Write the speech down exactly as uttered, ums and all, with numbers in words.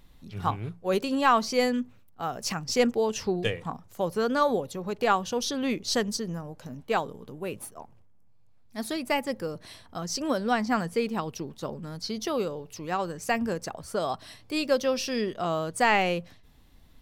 好、嗯，我一定要先呃抢先播出，好，否则呢我就会掉收视率，甚至呢我可能掉了我的位置哦。那所以在这个呃新闻乱象的这一条主轴呢，其实就有主要的三个角色、哦。第一个就是呃在